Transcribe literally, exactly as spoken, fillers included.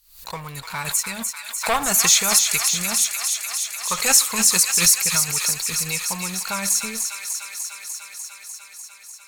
Komunikacija, ko mes iš jos tikimės, kokias funkcijas priskiriam būtent vidiniai komunikacijai.